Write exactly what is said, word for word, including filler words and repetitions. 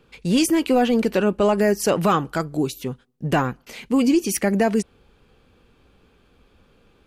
Есть знаки уважения, которые полагаются вам, как гостю? Да. Вы удивитесь, когда вы...